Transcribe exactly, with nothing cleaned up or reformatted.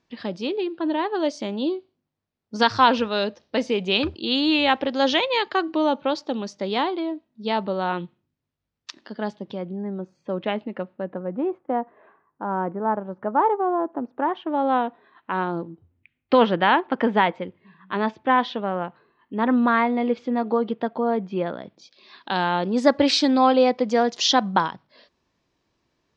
приходили, им понравилось, они захаживают по сей день. И а предложение как было, просто мы стояли, я была как раз-таки одним из соучастников этого действия, Дилара разговаривала, там спрашивала, а, тоже, да, показатель, она спрашивала, нормально ли в синагоге такое делать, а, не запрещено ли это делать в шаббат.